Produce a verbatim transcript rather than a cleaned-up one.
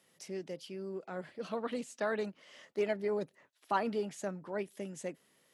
to that you are already starting the interview with finding some great things that